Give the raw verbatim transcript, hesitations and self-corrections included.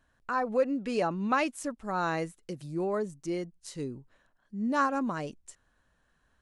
I wouldn't be a mite surprised if yours did too. Not a mite.